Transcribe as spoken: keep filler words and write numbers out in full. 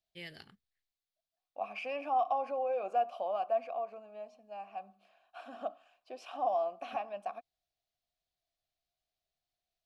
业的。哇，实际上澳洲我也有在投了，但是澳洲那边现在还就像往大海里面砸